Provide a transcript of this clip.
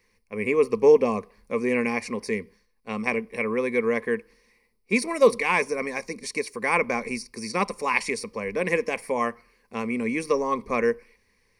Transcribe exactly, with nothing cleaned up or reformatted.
I mean, he was the bulldog of the international team. Um, had a had a really good record. He's one of those guys that, I mean, I think just gets forgot about. He's because he's not the flashiest of players. Doesn't hit it that far. Um, you know, use the long putter.